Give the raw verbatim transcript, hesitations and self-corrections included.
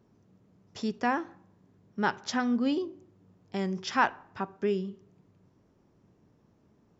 Pita Makchang Gui and Chaat Papri